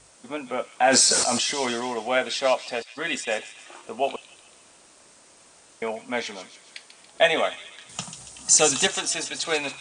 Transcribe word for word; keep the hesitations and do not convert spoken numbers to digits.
But as I'm sure you're all aware, the Sharp test really said that what was your measurement. Anyway, so the differences between the